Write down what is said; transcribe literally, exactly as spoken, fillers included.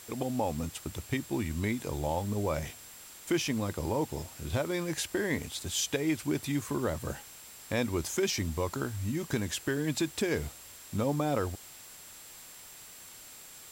moments with the people you meet along the way. Fishing like a local is having an experience that stays with you forever. And with Fishing Booker, you can experience it too, no matter